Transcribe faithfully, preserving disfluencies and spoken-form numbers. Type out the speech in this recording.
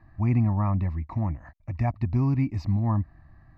waiting around every corner. Adaptability is more important.